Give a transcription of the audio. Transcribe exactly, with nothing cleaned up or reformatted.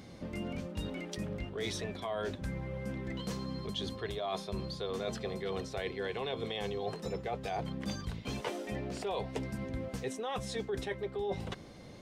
racing card, which is pretty awesome. So that's going to go inside here. I don't have the manual, but I've got that. So it's not super technical.